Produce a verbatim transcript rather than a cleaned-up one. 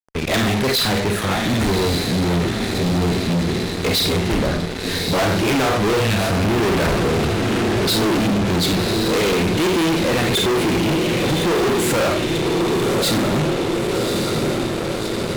Ja, man kan trække det fra i askelbiler. Var det nok noget, han har formidlet eller sådan noget i en politik? Det er det, at han kan stå i det. Og det blev før.